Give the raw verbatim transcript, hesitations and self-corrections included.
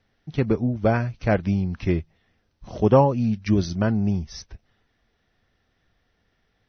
که به او وحی کردیم که خدایی جز من نیست.